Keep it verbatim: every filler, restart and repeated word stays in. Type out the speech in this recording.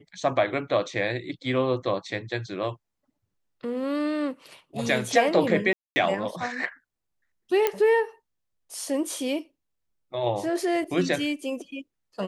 三百 gram 多少钱，一 kilo 多少钱这样子咯。嗯，我讲以这样前你们都可以变小了。量算？对呀对呀，神奇，哦，是不是我就讲经济经济很